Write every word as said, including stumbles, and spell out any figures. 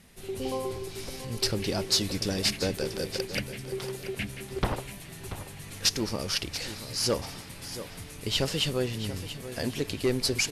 Jetzt kommen die Abzüge gleich. Stufenaufstieg. So. Ich hoffe, ich habe euch einen Einblick gegeben zum Spiel.